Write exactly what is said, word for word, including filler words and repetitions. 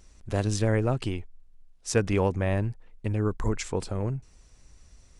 "That is very lucky," said the old man in a reproachful tone.